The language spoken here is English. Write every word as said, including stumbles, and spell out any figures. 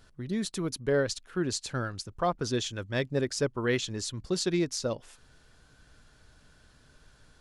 Reduced to its barest, crudest terms, the proposition of magnetic separation is simplicity itself.